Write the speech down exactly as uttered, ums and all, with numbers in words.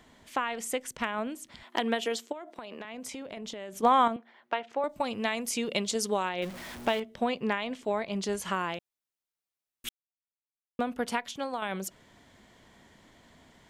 five to six pounds, and measures four point nine two inches long by four point nine two inches wide by zero point nine four inches high. Protection alarms